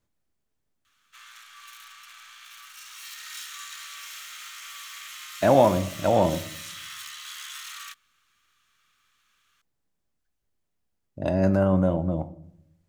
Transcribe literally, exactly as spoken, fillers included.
É um homem, é um homem. É, não, não, não.